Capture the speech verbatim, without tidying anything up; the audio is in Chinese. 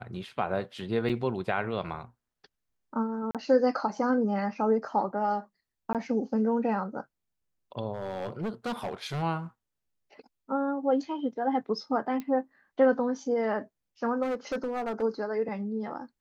啊，你是把它直接微波炉加热吗？嗯，是在烤箱里面稍微烤个二十五分钟这样子。哦，那那好吃吗？嗯，我一开始觉得还不错，但是这个东西什么东西吃多了都觉得有点腻了。